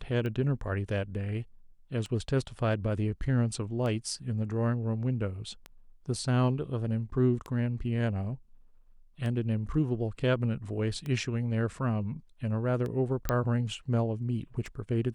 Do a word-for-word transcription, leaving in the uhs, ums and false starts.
had a dinner party that day, as was testified by the appearance of lights in the drawing-room windows, the sound of an improved grand piano, and an improvable cabinet voice issuing therefrom, and a rather overpowering smell of meat which pervaded